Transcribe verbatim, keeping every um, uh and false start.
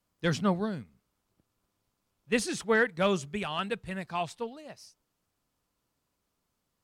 There's no room. This is where it goes beyond a Pentecostal list.